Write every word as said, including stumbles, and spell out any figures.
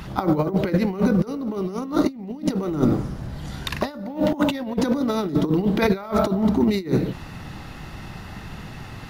Agora, um pé de manga dando banana e muita banana. É bom porque é muita banana, e todo mundo pegava, todo mundo comia.